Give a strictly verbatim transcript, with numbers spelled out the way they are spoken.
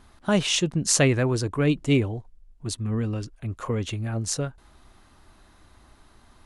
"I shouldn't say there was a great deal," was Marilla's encouraging answer.